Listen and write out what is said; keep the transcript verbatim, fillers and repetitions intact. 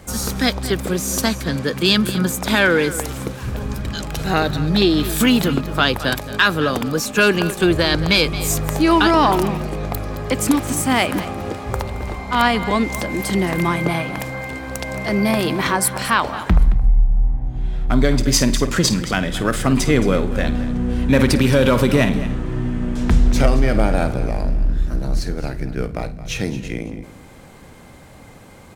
Suspected for a second that the infamous terrorist, pardon me, freedom fighter, Avalon, was strolling through their midst. You're I... wrong. It's not the same. I want them to know my name. A name has power. I'm going to be sent to a prison planet or a frontier world then, never to be heard of again. Tell me about Avalon, and I'll see what I can do about changing